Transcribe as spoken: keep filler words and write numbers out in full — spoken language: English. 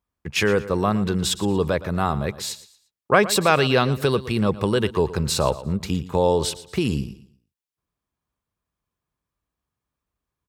lecturer at the London School of Economics, writes about a young Filipino political consultant he calls P.